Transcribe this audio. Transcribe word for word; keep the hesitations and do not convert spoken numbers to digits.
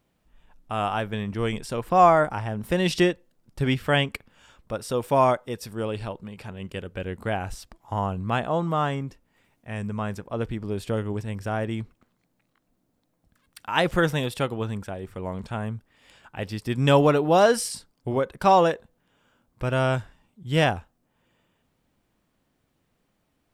Uh, I've been enjoying it so far. I haven't finished it, to be frank, but so far it's really helped me kind of get a better grasp on my own mind and the minds of other people who struggle with anxiety. I personally have struggled with anxiety for a long time. I just didn't know what it was or what to call it. But, uh, yeah.